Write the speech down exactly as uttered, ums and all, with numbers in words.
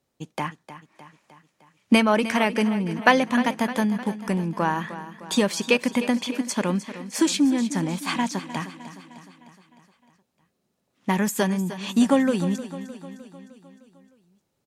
내 머리카락은 빨래판 같았던 복근과 티 없이 깨끗했던 피부처럼 수십 년 전에 사라졌다. 나로서는 이걸로 이미